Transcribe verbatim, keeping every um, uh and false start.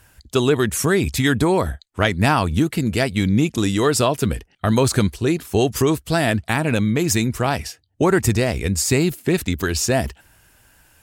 Delivered free to your door. Right now, you can get Uniquely Yours Ultimate, our most complete foolproof plan at an amazing price. Order today and save fifty percent.